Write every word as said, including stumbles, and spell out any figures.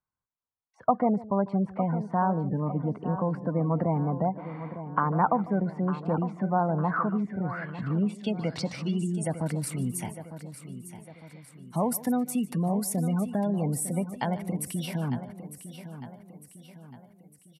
Z oken společenského sálu bylo vidět inkoustově modré nebe a na obzoru se ještě rýsoval nachový pruh v místě, kde před chvílí zapadlo slunce. Houstnoucí tmou se myhotal jen svit elektrických lamp.